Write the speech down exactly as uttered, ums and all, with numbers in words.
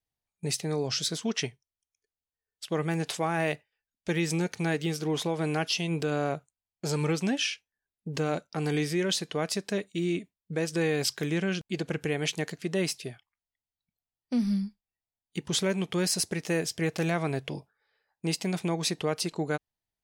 наистина лошо се случи. Според мен това е признак на един здравословен начин да замръзнеш, да анализираш ситуацията и без да я ескалираш и да предприемеш някакви действия. Mm-hmm. И последното е с, прите, с приятеляването. Наистина в много ситуации, когато